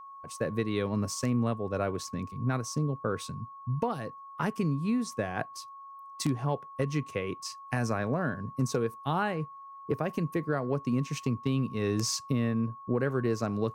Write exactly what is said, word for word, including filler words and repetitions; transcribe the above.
watch that video on the same level that I was thinking. Not a single person. But I can use that to help educate as I learn. And so if I if I can figure out what the interesting thing is in whatever it is I'm looking